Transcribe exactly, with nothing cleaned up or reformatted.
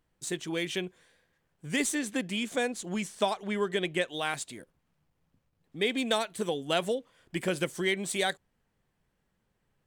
situation. This is the defense we thought we were going to get last year. Maybe not to the level because the free agency act